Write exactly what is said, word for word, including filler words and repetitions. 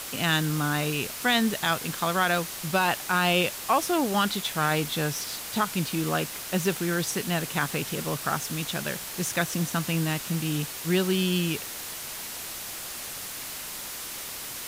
and my friends out in Colorado. But I also want to try just talking to you like as if we were sitting at a cafe table across from each other, discussing something that can be really